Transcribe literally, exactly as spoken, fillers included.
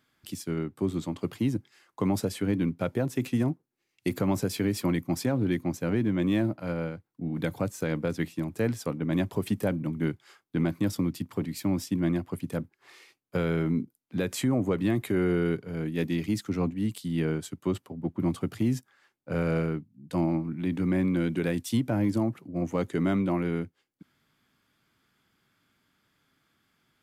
qui se posent aux entreprises. Comment s'assurer de ne pas perdre ses clients et comment s'assurer, si on les conserve, de les conserver de manière euh, ou d'accroître sa base de clientèle de manière profitable, donc de, de maintenir son outil de production aussi de manière profitable. Euh, là-dessus, on voit bien qu'il euh, y a des risques aujourd'hui qui euh, se posent pour beaucoup d'entreprises. Euh, dans les domaines de l'I T, par exemple, où on voit que même dans le